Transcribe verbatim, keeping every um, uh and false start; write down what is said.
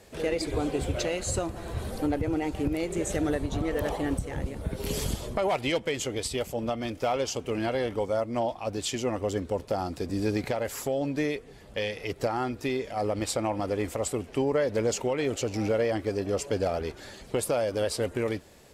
Chiari su quanto è successo, non abbiamo neanche i mezzi e siamo alla vigilia della finanziaria. Ma guardi, io penso che sia fondamentale sottolineare che il governo ha deciso una cosa importante, di dedicare fondi e, e tanti alla messa a norma delle infrastrutture, delle scuole, io ci aggiungerei anche degli ospedali. Questa deve essere priorità.